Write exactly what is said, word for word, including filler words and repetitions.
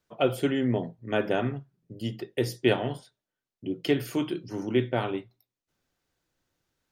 Absolument, madame, dit Espérance, de quelle faute vous voulez parler?